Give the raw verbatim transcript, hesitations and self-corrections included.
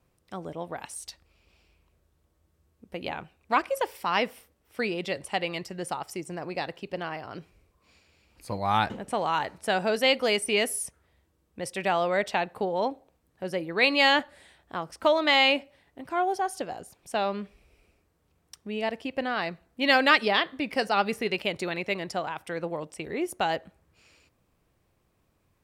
a little rest. But yeah, Rocky's a five free agents heading into this offseason that we got to keep an eye on. It's a lot. That's a lot. So Jose Iglesias, Mister Delaware, Chad Kuhl, Jose Urena, Alex Colomé, and Carlos Estevez. So we got to keep an eye. You know, not yet, because obviously they can't do anything until after the World Series, but